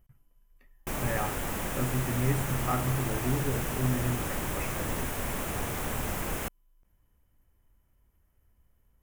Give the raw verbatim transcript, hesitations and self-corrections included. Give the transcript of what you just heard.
Naja, dass ich den nächsten Tag noch überlebe, ist ohnehin